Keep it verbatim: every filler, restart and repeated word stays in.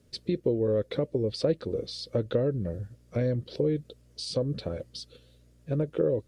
These people were a couple of cyclists, a gardener I employed sometimes, and a girl